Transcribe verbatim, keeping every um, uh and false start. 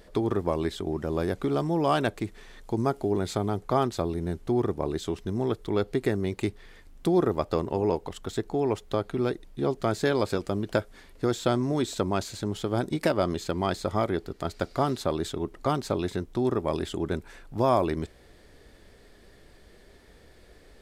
turvallisuudella. Ja kyllä mulla ainakin, kun mä kuulen sanan kansallinen turvallisuus, niin mulle tulee pikemminkin turvaton olo, koska se kuulostaa kyllä joltain sellaiselta, mitä joissain muissa maissa, semmoisissa vähän ikävämmissä maissa harjoitetaan sitä kansallisen turvallisuuden vaalimista.